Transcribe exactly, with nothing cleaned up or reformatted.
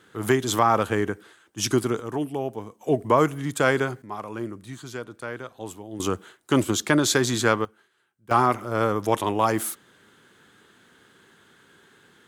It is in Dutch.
wetenswaardigheden. Dus je kunt er rondlopen, ook buiten die tijden, maar alleen op die gezette tijden. Als we onze kunstmest-kennissessies hebben, daar uh, wordt dan live